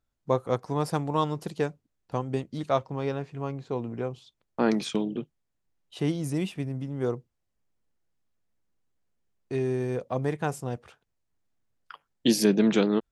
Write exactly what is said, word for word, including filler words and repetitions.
Bak aklıma sen bunu anlatırken tam benim ilk aklıma gelen film hangisi oldu biliyor musun? Hangisi oldu? Şeyi izlemiş miydin bilmiyorum. Ee, American Sniper. İzledim canım.